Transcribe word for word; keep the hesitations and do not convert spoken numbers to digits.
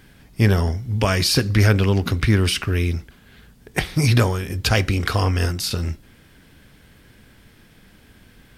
you know, by sitting behind a little computer screen, you know, typing comments and